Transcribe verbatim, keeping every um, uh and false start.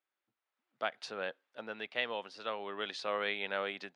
back to it, and then they came over and said, "Oh, we're really sorry. You know, he did